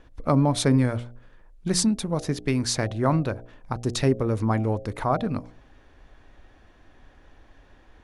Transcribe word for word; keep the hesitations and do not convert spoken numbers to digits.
Uh, Monseigneur, listen to what is being said yonder, at the table of my lord the Cardinal.